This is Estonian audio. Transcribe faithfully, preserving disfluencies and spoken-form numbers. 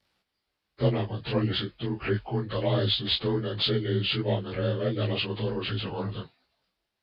täna kontrollisid tuukrid Kunda laes Estonian Celli süvamere väljalasu toru seisukorda.